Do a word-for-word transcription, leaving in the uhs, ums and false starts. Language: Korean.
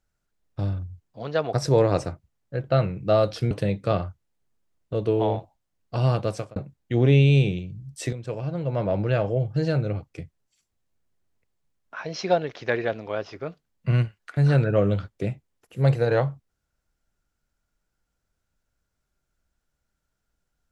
아, 혼자 먹, 같이 먹으러 가자. 일단 나 준비 테니까 너도. 어, 아, 나 잠깐 요리 지금 저거 하는 것만 마무리하고 한 시간 내로 갈게. 한 시간을 기다리라는 거야, 지금? 응, 한 시간 내로 얼른 갈게. 좀만 기다려.